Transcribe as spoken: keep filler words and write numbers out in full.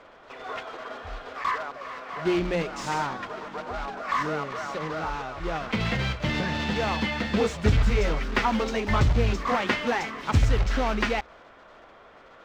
Remix high. Yeah, so live, yo. Yo, what's the deal? I'ma lay my game quite flat. I sip cognac.